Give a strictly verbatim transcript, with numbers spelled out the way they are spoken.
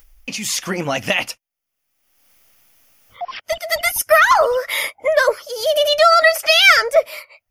Why'd you scream like that? The, the, the scroll! No, you, you don't understand!